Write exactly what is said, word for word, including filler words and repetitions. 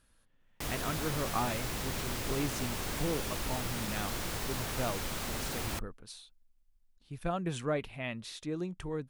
and under her eye, which was blazing full upon him now with a felt and steady purpose. He found his right hand stealing toward